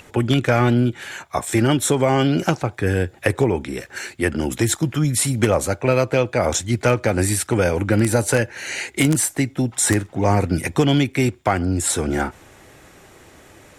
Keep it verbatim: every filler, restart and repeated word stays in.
podnikání a financování a také ekologie. Jednou z diskutujících byla zakladatelka a ředitelka neziskové organizace Institut cirkulární ekonomiky paní Soňa